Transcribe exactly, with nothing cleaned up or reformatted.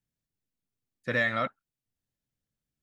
แสดงแล้ว